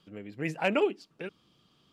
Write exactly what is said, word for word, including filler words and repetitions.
movies, but he's, I know he's